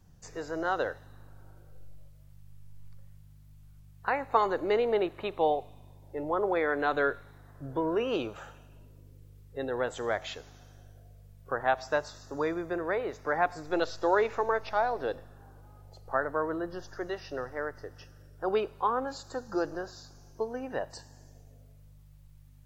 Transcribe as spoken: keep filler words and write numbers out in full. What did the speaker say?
This is another. I have found that many, many people, in one way or another, believe in the resurrection. Perhaps that's the way we've been raised. Perhaps it's been a story from our childhood. It's part of our religious tradition or heritage. And we, honest to goodness, believe it.